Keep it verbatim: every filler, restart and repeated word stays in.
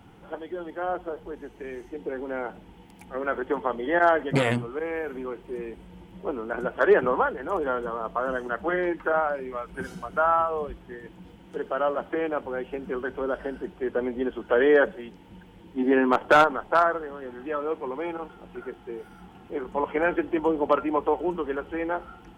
Me quedo en mi casa, después este, siempre alguna alguna cuestión familiar que hay que resolver, digo, este, bueno, las, las tareas normales, ¿no? Ir a, a pagar alguna cuenta, ir a hacer un mandado, este, preparar la cena, porque hay gente, el resto de la gente este, también tiene sus tareas y, y vienen más, tar más tarde, ¿no? En el día de hoy por lo menos, así que este, eh, por lo general es el tiempo que compartimos todos juntos, que es la cena,